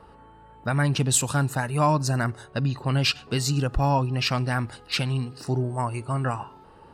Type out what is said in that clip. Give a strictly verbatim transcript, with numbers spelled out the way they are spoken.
و من که به سخن فریاد زنم و بیکنش به زیر پای نشاندم چنین فرومایگان را.